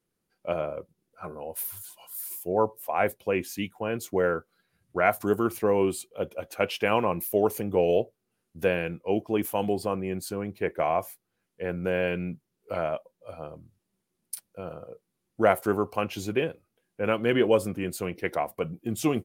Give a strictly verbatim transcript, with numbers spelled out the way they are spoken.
uh, I don't know, a f- four, five play sequence where Raft River throws a, a touchdown on fourth and goal, then Oakley fumbles on the ensuing kickoff, and then uh, um, uh, Raft River punches it in. And maybe it wasn't the ensuing kickoff, but ensuing